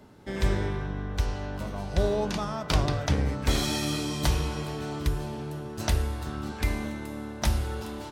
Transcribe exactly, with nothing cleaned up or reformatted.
Gonna hold my body.